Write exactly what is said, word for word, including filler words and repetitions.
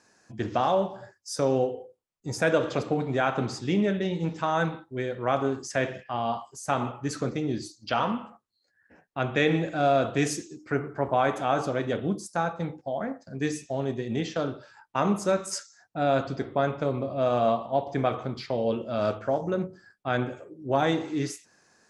Bilbao. So instead of transporting the atoms linearly in time, we rather set uh, some discontinuous jump. And then uh, this provides us already a good starting point. And this is only the initial ansatz uh, to the quantum uh, optimal control uh, problem. And why is